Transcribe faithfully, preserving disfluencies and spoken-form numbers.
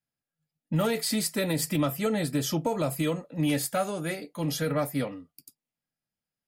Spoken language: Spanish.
No existen estimaciones de su población ni estado de conservación.